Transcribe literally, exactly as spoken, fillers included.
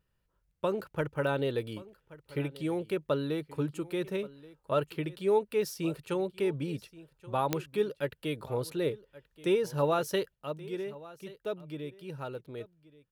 पंख फडफडाने लगी, खिड़कियों के पल्ले खुल चुके थे, और खिड़कियों के सींखचों के बीच, बामुश्किल अटके घोंसले, तेज़ हवा से अब गिरे, कि तब गिरे की हालत में